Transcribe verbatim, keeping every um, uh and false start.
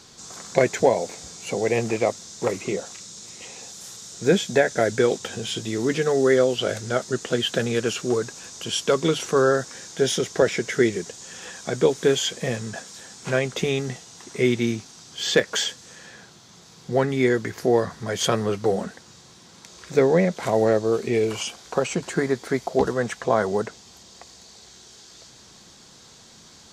by twelve, so it ended up right here. This deck I built, this is the original rails. I have not replaced any of this wood. Just Douglas fir. This is pressure treated. I built this in nineteen eighty-six, one year before my son was born. The ramp, however, is pressure treated three quarter inch plywood,